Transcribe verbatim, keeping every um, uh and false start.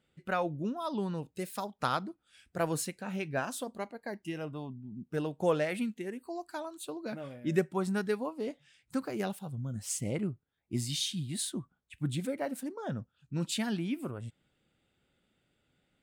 para algum aluno ter faltado, para você carregar a sua própria carteira do, do, pelo colégio inteiro e colocar lá no seu lugar. Não, é... E depois ainda devolver. Então, e ela falava, mano, é sério? Existe isso? Tipo, de verdade. Eu falei, mano, não tinha livro. A gente